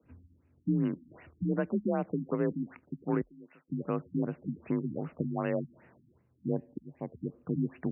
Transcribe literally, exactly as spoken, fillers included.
Hmm. No taky já jsem prověřil kvůli dalším restrikcím v Austrálii. Je fakt to